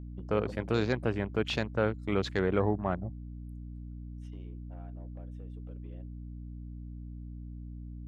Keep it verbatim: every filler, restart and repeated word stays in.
ciento sesenta, ciento ochenta los que ve el ojo humano. Sí, ah, no, parece súper bien.